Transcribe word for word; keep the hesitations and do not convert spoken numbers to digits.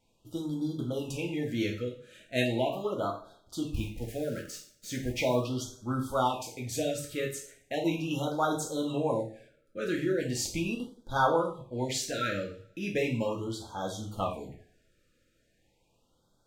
Then you need to maintain your vehicle and level it up to peak performance. Superchargers, roof racks, exhaust kits, L E D headlights, and more. Whether you're into speed, power, or style, eBay Motors has you covered.